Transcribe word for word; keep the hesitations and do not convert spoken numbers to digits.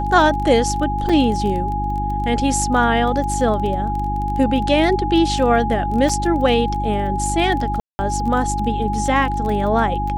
thought this would please you," and he smiled at Sylvia, who began to be sure that Mister Waite and Santa Claus must be exactly alike.